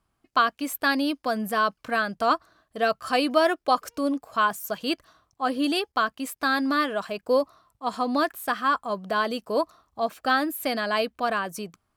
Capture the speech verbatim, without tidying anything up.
पाकिस्तानी पन्जाब प्रान्त र खैबर पख्तुनख्वासहित अहिले पाकिस्तानमा रहेको अहमद शाह अब्दालीको अफगान सेनालाई पराजित